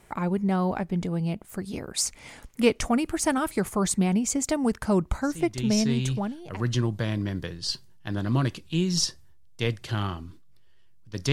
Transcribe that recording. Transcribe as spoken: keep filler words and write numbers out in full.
I would know. I've been doing it for years. Get twenty percent off your first Manny system with code perfect manny twenty. Original band members. And the mnemonic is Dead Calm.